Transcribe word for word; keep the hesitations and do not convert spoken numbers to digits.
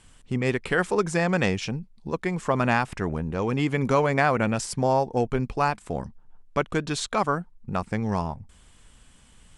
He made a careful examination, looking from an after window and even going out on a small open platform, but could discover nothing wrong.